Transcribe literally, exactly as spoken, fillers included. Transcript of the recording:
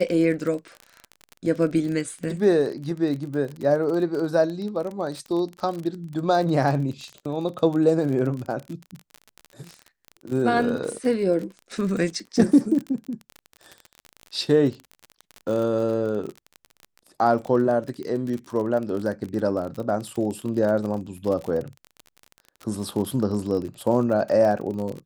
airdrop yapabilmesi. Gibi gibi gibi. Yani öyle bir özelliği var ama işte o tam bir dümen yani. İşte onu kabullenemiyorum ben. Ben Ee, seviyorum açıkçası. Şey eee, alkollerdeki en büyük problem de özellikle biralarda. Ben soğusun diye her zaman buzluğa koyarım. Hızlı soğusun da hızlı alayım. Sonra eğer onu